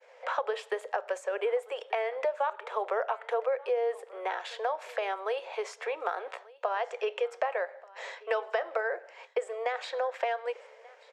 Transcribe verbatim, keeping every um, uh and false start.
publish this episode. It is the end of October. October is National Family History Month, but it gets better. November is National Family